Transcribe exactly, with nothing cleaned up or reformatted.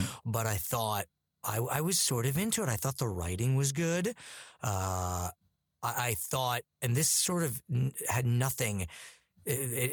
but I thought I, I was sort of into it. I thought the writing was good. Uh, I, I thought, and this sort of n- had nothing. It,